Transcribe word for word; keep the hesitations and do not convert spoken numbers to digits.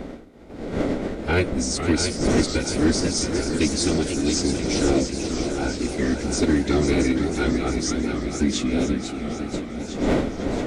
Hi, this is Chris from Chris Best Versus. Thank you so much for listening to the show. Uh, if you're considering donating, I would obviously appreciate it.